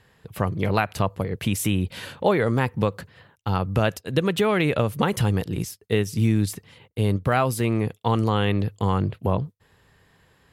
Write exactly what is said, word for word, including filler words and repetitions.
from your laptop or your P C or your MacBook. Uh, but the majority of my time, at least, is used in browsing online on, well,